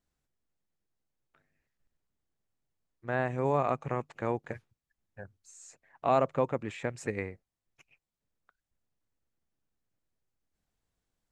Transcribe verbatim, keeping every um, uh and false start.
ما هو أقرب كوكب للشمس؟ أقرب كوكب للشمس إيه؟